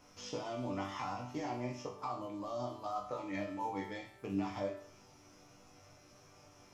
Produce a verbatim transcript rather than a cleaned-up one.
منحات يعني سبحان الله الله أعطاني هالموهبة بالنحت.